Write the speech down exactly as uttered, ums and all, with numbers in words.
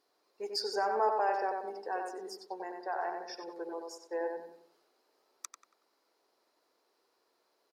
Die Zusammenarbeit darf nicht als Instrument der Einmischung benutzt werden.